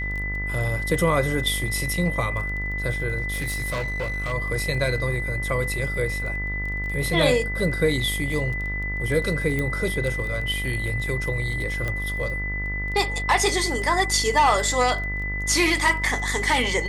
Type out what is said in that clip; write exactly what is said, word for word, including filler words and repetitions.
呃，最重要的就是取其精华嘛，但是去其糟粕，然后和现代的东西可能稍微结合起来，因为现在更可以去用，我觉得更可以用科学的手段去研究中医，也是很不错的。对，而且就是你刚才提到说，其实它很很看人